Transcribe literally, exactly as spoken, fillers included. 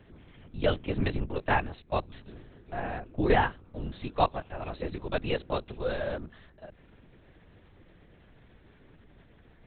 I el que és més important, es pot eh, curar un psicòpata de la seva psicopatia, es pot eh,